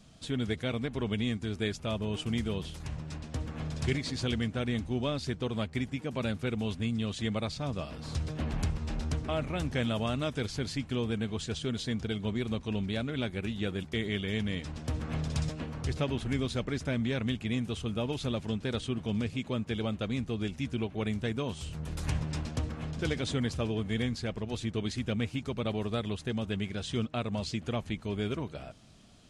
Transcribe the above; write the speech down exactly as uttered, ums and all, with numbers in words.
de carne provenientes de Estados Unidos. Crisis alimentaria en Cuba se torna crítica para enfermos, niños y embarazadas. Arranca en La Habana tercer ciclo de negociaciones entre el gobierno colombiano y la guerrilla del E L N. Estados Unidos se apresta a enviar mil quinientos soldados a la frontera sur con México ante el levantamiento del Título cuarenta y dos. Delegación estadounidense a propósito visita México para abordar los temas de migración, armas y tráfico de droga.